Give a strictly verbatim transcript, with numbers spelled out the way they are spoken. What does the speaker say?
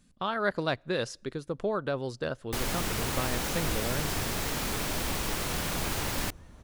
I recollect this because the poor devil's death was accompanied by a singular incident.